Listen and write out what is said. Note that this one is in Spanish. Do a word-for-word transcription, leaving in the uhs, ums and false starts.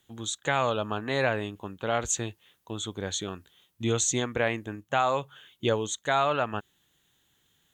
buscado la manera de encontrarse con su creación. Dios siempre ha intentado y ha buscado la manera